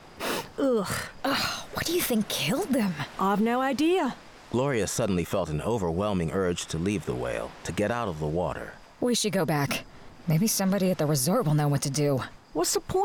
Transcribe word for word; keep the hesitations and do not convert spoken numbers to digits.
Ugh. Ugh. What do you think killed them? I've no idea. Gloria suddenly felt an overwhelming urge to leave the whale, to get out of the water. We should go back. Maybe somebody at the resort will know what to do. What's the point?